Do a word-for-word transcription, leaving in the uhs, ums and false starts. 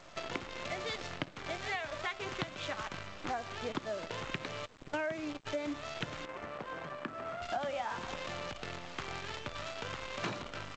This is this is our second trick shot. Let's get those. Sorry, Ethan. Oh yeah.